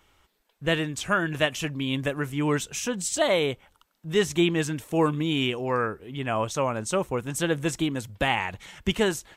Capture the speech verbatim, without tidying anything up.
that in turn that should mean that reviewers should say, this game isn't for me, or, you know, so on and so forth, instead of this game is bad. Because